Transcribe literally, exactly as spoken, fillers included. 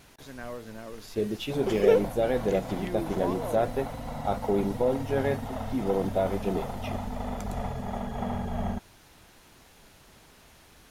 Si è deciso di realizzare delle attività finalizzate a coinvolgere tutti i volontari generici.